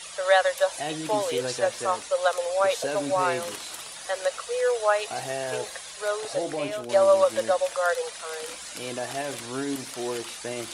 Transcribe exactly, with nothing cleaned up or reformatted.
The rather dusty foliage see, like sets off the lemon white of the wild, pages. And the clear white, pink, rose, and pale yellow of the double guarding pines. And I have room for expansion.